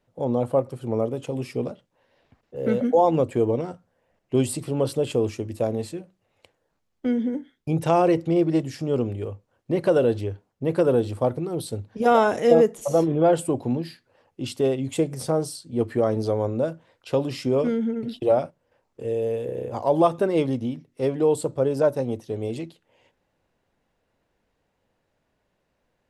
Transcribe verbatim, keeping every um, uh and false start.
Onlar farklı firmalarda çalışıyorlar. Hı Ee, hı. o anlatıyor bana. Lojistik firmasında çalışıyor bir tanesi. Hı hı. İntihar etmeye bile düşünüyorum diyor. Ne kadar acı. Ne kadar acı. Farkında mısın? Ya Adam, adam evet. üniversite okumuş. İşte yüksek lisans yapıyor aynı zamanda. Çalışıyor. Hı hı. Kira. Ee, Allah'tan evli değil. Evli olsa parayı zaten getiremeyecek.